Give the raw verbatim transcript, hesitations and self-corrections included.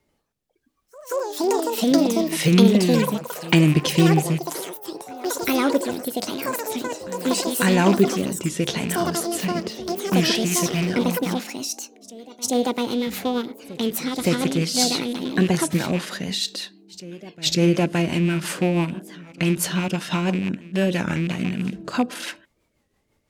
Finde, finde einen bequemen Sitz. Erlaube dir diese kleine Auszeit. Erlaube dir diese kleine Auszeit. Und schließe deine Augen. Am besten aufrecht. Stell dir dabei einmal vor, ein zartes Setze dich am besten aufrecht. Stell dir dabei einmal vor, ein zarter Faden würde an deinem Kopf